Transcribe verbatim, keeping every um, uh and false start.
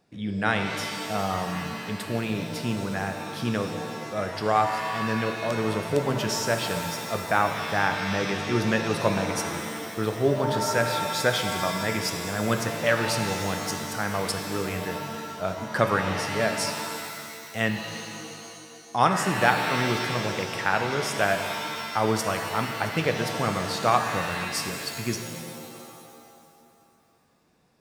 Unite um, in twenty eighteen when that keynote uh, dropped, and then there, oh, there was a whole bunch of sessions about that mega. It was it was called Megacity. There was a whole bunch of ses sessions about Megacity, and I went to every single one because at the time I was like really into uh, covering E C S. And honestly, that for me was kind of like a catalyst that I was like, I'm, I think at this point I'm going to stop covering E C S because